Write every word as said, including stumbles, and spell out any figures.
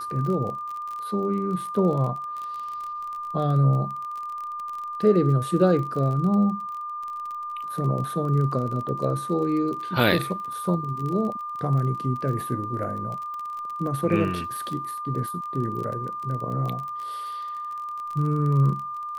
けど、そういう人はあのテレビの主題歌のその挿入歌だとか、そういうヒッはい。トソ、ソングをたまに聞いたりするぐらいの、まあ、そうれがきん。好き、好きですっていうぐらいだ、だから、うん、